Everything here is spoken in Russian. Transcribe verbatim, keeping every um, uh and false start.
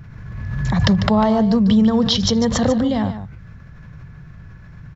А тупая дубина учительница рубля.